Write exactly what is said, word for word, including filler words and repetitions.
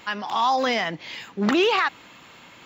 I'm all in. We have